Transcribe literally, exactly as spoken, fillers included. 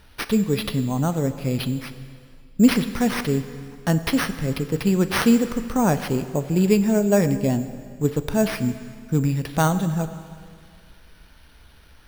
distinguished him on other occasions, Missus Presty anticipated that he would see the propriety of leaving her alone again with the person whom he had found in her